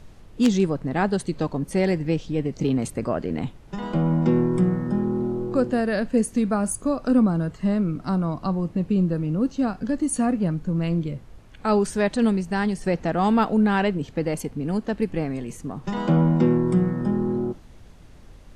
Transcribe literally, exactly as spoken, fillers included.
i životne radosti tokom cele dve hiljade trinaeste. godine. Kotar festui basko romanot hem, ano avutne pinda minutja gati sargjam tumenge. A u svečanom izdanju Sveta Roma u narednih pedeset minuta pripremili smo